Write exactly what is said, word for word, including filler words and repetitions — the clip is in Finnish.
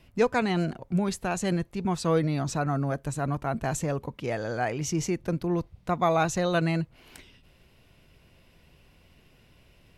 Jokainen muistaa sen, että Timo Soini on sanonut, että sanotaan tämä selkokielellä. Eli siis siitä on tullut tavallaan sellainen